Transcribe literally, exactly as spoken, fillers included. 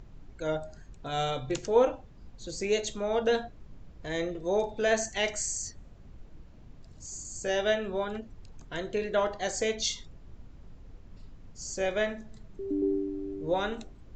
uh, uh, before. So chmod and O plus X seven one until dot sh seven one